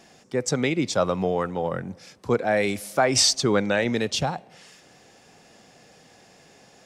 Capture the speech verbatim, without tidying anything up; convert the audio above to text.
get to meet each other more and more and put a face to a name in a chat.